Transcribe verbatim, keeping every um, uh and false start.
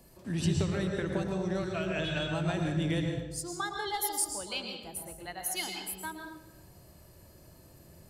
Luisito Rey, pero ¿cuánto murió la, la, la mamá de Luis Miguel? Sumándole a sus polémicas declaraciones,